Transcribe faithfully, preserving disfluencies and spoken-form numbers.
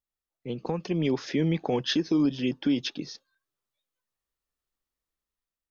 Encontre-me o filme com o título de Twitches